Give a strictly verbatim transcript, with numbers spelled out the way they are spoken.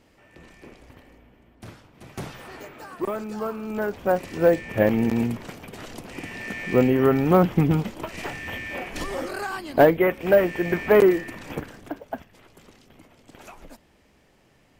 Run, run as fast as I can. Runny, run, run. I get knifed in the face.